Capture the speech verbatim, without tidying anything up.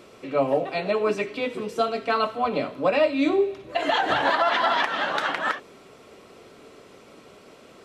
ago, and there was a kid from Southern California. Was that you?